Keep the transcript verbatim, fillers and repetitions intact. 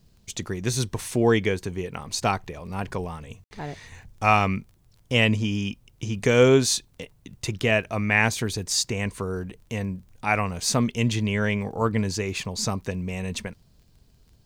degree. This is before he goes to Vietnam, Stockdale, not Galani. Got it. Um, and he he goes to get a master's at Stanford in, I don't know, some engineering or organizational something management.